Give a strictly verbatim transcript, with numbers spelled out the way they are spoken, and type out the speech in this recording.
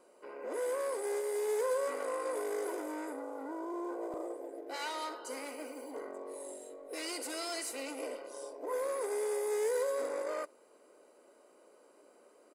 Rejoice,